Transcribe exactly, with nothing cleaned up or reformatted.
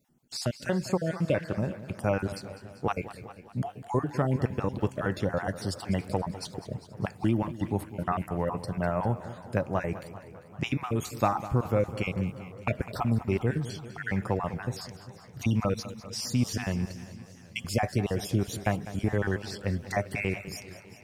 sometimes to our own detriment, because, like, what we're trying to build with R T R X is to make Columbus cool. Like, we want people from around the world to know that, like, the most thought-provoking up-and-coming leaders are in Columbus. The most seasoned executives who have spent years and decades